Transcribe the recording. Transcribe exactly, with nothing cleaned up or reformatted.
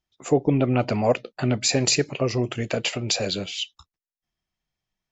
Fou condemnat a mort en absència per les autoritats franceses.